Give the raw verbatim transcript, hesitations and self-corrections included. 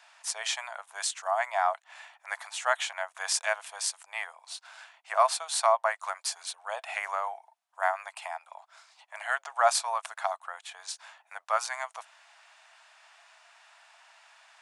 of this drawing out and the construction of this edifice of needles. He also saw by glimpses a red halo round the candle, and heard the rustle of the cockroaches and the buzzing of the